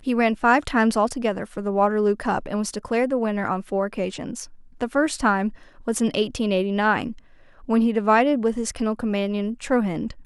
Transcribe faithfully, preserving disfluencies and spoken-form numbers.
He ran five times altogether for the Waterloo Cup and was declared the winner on four occasions. The first time was in eighteen eighty-nine, when he divided with his kennel companion Trohind.